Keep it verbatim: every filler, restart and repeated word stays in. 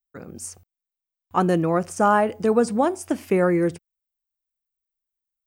rooms. On the north side, there was once the farrier's